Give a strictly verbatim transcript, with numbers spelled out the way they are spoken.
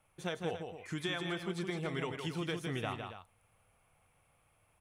살포, 규제약물 소지 등 혐의로 기소됐습니다.